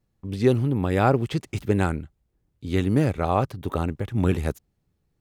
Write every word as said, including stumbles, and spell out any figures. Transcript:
سبزین ہُند معیار وُچھِتھ اطمینان ییٚلہ مےٚ راتھ دکانہٕ پیٹھٕ مٔلۍ ہیژ۔